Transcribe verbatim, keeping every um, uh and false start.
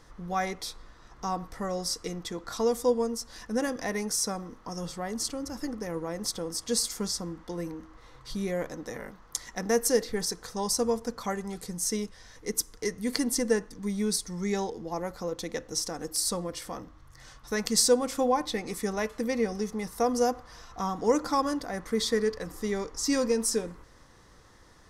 white um, pearls into colorful ones, and then I'm adding some, are those rhinestones? I think they're rhinestones, just for some bling here and there. And that's it. Here's a close-up of the card, and you can see it's it, you can see that we used real watercolor to get this done. It's so much fun. Thank you so much for watching. If you liked the video, leave me a thumbs up um, or a comment. I appreciate it, and see you, see you again soon.